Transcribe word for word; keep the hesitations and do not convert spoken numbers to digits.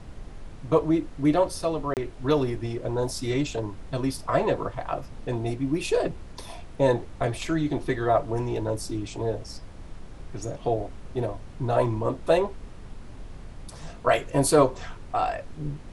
but we, we don't celebrate really the Annunciation, at least I never have, and maybe we should. And I'm sure you can figure out when the Annunciation is, because that whole, you know, nine month thing. Right. And so uh,